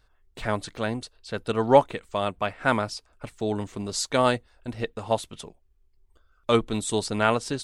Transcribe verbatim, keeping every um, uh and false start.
Counterclaims said that a rocket fired by Hamas had fallen from the sky and hit the hospital. Open source analysis